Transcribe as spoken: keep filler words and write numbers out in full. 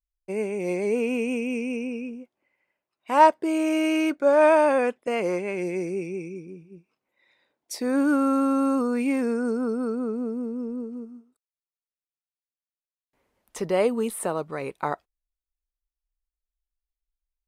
Happy birthday to you. Today we celebrate our